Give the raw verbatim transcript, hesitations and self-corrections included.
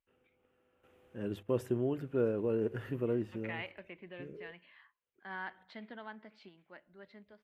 Eh, risposte multiple, quale... bravissimo. Ok, ok, ti do le opzioni. Uh, centonovantacinque, duecentosei,